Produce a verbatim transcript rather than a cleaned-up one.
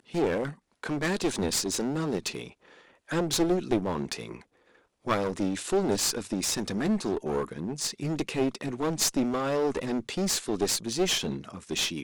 Here, combativeness is a nullity, absolutely wanting, while the fullness of the sentimental organs indicate at once the mild and peaceful disposition of the sheep.